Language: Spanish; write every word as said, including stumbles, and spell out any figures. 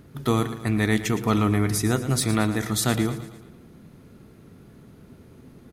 Doctor en Derecho por la Universidad Nacional de Rosario.